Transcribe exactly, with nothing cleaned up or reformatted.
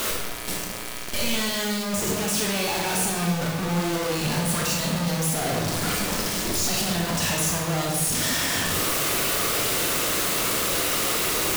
And yesterday I got some really unfortunate news that a kid I went to high school with